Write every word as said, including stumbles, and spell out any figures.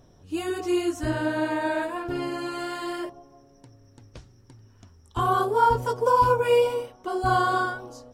You deserve it. All of the glory belongs